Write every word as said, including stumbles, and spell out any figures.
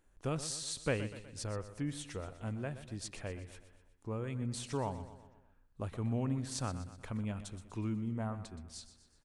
Thus spake Zarathustra, and left his cave, glowing and strong, like a morning sun coming out of gloomy mountains.